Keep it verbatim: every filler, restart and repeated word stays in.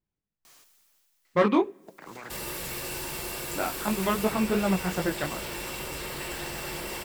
برضو. برضه. لا الحمد برضو الحمد لله ما اتحسبتش معايا.